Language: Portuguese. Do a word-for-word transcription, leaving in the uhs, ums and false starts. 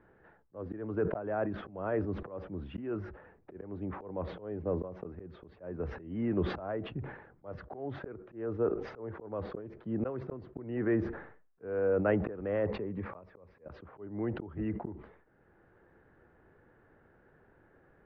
Nós iremos detalhar isso mais nos próximos dias, teremos informações nas nossas redes sociais da C I, no site, mas com certeza são informações que não estão disponíveis uh, na internet aí de fácil acesso. Foi muito rico